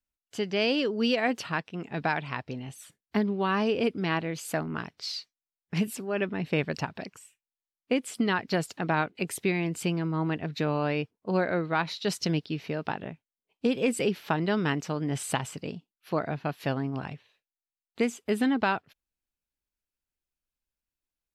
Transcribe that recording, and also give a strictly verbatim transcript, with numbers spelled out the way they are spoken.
Today, we are talking about happiness and why it matters so much. It's one of my favorite topics. It's not just about experiencing a moment of joy or a rush just to make you feel better. It is a fundamental necessity for a fulfilling life. This isn't about